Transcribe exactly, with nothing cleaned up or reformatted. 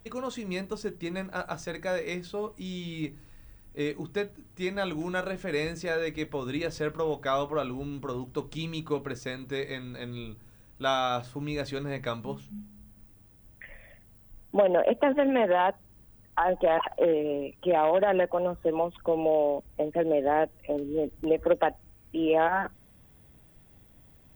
¿Qué conocimientos se tienen a, acerca de eso? Y eh, ¿usted tiene alguna referencia de que podría ser provocado por algún producto químico presente en, en las fumigaciones de campos? Bueno, esta enfermedad, aunque eh, que ahora la conocemos como enfermedad eh, nefropatía